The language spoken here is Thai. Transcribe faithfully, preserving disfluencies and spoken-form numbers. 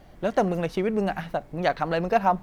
แล้วแต่มึงในชีวิตมึงอะสัตว์มึงอยากทำอะไรมึงก็ทำ